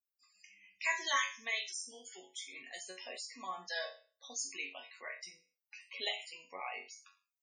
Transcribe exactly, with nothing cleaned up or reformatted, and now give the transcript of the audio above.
Cadillac made a small fortune as the post commander, possibly by correcting, collecting bribes.